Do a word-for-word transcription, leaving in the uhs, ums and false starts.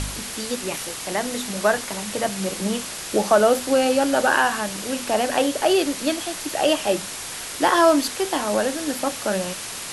كتير، يعني الكلام مش مجرد كلام كده بنرميه وخلاص ويلا بقى هنقول كلام اي اي ينحكي في اي حاجه. لا هو مش كده، هو لازم نفكر يعني.